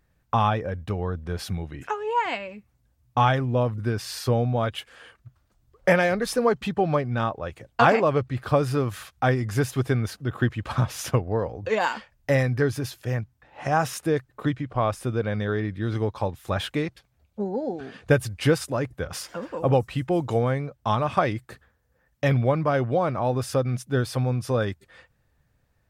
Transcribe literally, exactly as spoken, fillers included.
I adored this movie. Oh, yay. I loved this so much. And I understand why people might not like it. Okay. I love it because of I exist within the, the creepypasta world. Yeah. And there's this fantastic creepypasta that I narrated years ago called Fleshgate. Ooh. That's just like this. Ooh. About people going on a hike, and one by one, all of a sudden, there's someone's like,